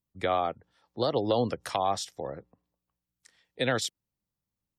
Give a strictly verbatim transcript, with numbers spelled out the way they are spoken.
God, let alone the cost for it. In our